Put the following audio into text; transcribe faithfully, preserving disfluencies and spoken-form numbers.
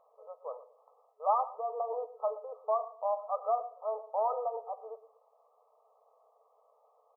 This is one. Last deadline is thirty-first of August and online application.